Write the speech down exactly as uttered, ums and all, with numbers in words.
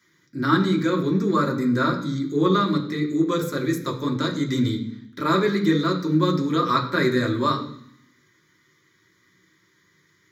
ನಾನೀಗ ಒಂದು ವಾರದಿಂದ ಈ ಓಲಾ ಮತ್ತೆ ಊಬರ್ ಸರ್ವಿಸ್ ತಕ್ಕೊಂತ ಇದ್ದೀನಿ. ಟ್ರಾವೆಲಿಗೆಲ್ಲ ತುಂಬಾ ದೂರ ಆಗ್ತಾ ಇದೆ ಅಲ್ವಾ.